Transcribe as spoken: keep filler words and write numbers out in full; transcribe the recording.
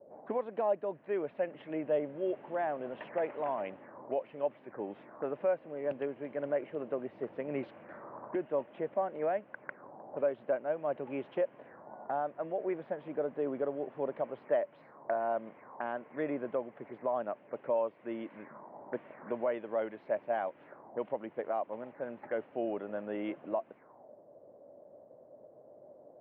So what does a guide dog do? Essentially, they walk around in a straight line, watching obstacles. So the first thing we're going to do is we're going to make sure the dog is sitting, and he's good dog, Chip, aren't you, eh? For those who don't know, my doggy is Chip. Um, and what we've essentially got to do, we've got to walk forward a couple of steps, um, and really the dog will pick his line up because the, the, the way the road is set out, he'll probably pick that up. I'm going to tell him to go forward, and then the